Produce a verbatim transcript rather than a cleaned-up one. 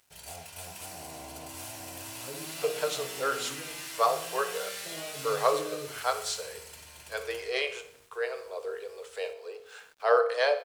The peasant nurse Valborga, her husband Hansei, and the aged grandmother in the family are at